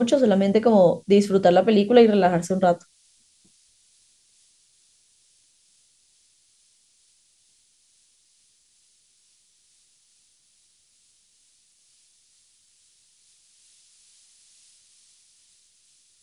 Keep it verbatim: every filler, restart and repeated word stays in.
mucho, solamente como disfrutar la película y relajarse un rato.